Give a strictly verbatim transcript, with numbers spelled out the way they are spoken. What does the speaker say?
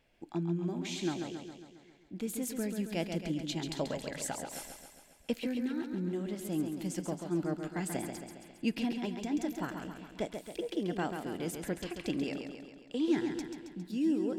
Emotionally, this is where you get to be gentle with yourself. If you're not noticing physical hunger present, you can identify that thinking about food is protecting you, and you